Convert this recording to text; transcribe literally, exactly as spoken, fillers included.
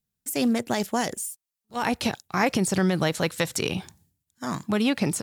say midlife was? Well, I can, I consider midlife like fifty. Oh. What do you consider?